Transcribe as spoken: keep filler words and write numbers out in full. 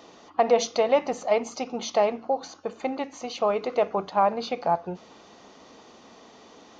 An der Stelle des einstigen Steinbruchs befindet sich heute der Botanische Garten.